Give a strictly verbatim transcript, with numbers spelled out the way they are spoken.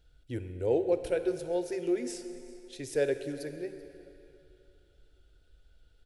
You know what threatens Halsey, Louise? She said accusingly.